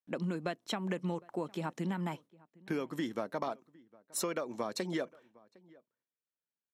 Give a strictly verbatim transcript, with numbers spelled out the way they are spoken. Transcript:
động nổi bật trong đợt một của kỳ họp thứ năm này. Thưa quý vị và các bạn, sôi động và trách nhiệm